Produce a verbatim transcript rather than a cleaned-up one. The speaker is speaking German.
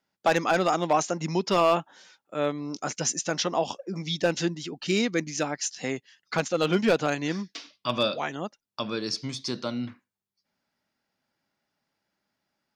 bei dem einen oder anderen war es dann die Mutter. Ähm, also das ist dann schon auch irgendwie dann, finde ich, okay, wenn du sagst, hey, du kannst an Olympia teilnehmen. Aber, why not? Aber das müsste ja dann